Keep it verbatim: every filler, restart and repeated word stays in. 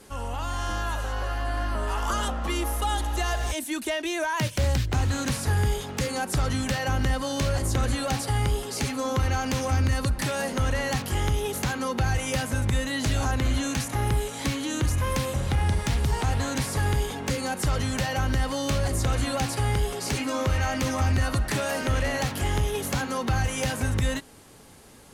I'll be fucked up if you can't be right, yeah. I do the same thing, I told you that I never would. I told you I changed, even when I knew I never could. Know that I can't find nobody else as good as you. I need you to stay, need you to stay. I do the same thing, I told you that I never would. I told you I changed, even when I knew I never could. Know that I can't find nobody else as good as you.